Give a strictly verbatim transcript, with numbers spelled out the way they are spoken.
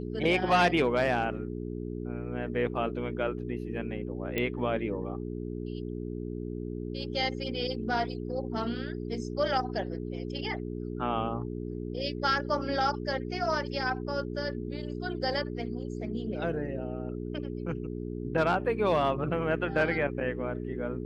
एक बार ही होगा यार, मैं बेफालतू में गलत डिसीजन नहीं लूंगा, एक बार ही होगा। ठीक है, फिर एक बारी को हम इसको लॉक कर देते हैं, ठीक है। हाँ एक बार को हम लॉक करते हैं और ये आपका उत्तर बिल्कुल गलत नहीं, सही है। अरे यार डराते क्यों आप? मैं तो डर गया था एक बार की गलत